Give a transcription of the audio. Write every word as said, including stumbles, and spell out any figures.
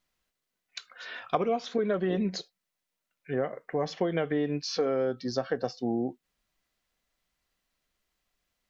Aber du hast vorhin erwähnt, ja, du hast vorhin erwähnt, äh, die Sache, dass du